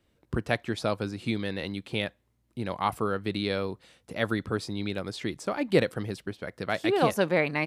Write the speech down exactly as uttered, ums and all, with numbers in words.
protect yourself as a human, and you can't, you know, offer a video to every person you meet on the street. So I get it from his perspective. I, I can't. Also very nice